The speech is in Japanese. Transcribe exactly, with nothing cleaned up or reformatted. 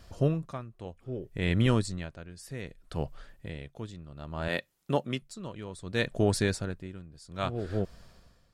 本館と、えー、名字にあたる姓と、えー、個人の名前のみっつの要素で構成されているんですが、